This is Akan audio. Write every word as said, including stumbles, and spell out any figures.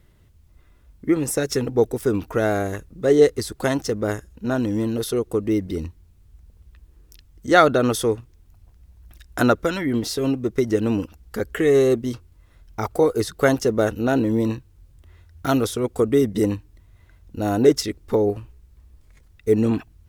Wiem sakyere no bɔkɔ fam koraa bɛyɛ esukwan kyɛba na no nwin no soro kɔdɔ ebien. Yaw da no so, anapa no wiem hyew no bepagya no mu kakraa bi akɔ esukwan kyɛba na no nwin ano soro kɔdɔ ebien na n'ekyiri pɔw enum.